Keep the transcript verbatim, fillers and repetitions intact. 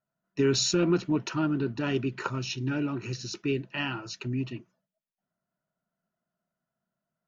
There is so much more time in the day because she no longer has to spend hours commuting.